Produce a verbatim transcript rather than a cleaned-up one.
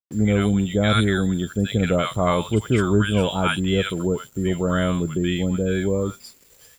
you know, when you got here, when you're thinking about college, what your original idea for what Theo Brown would be one day was?